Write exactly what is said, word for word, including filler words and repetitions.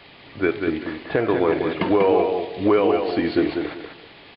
that the tenderloin is well, well seasoned.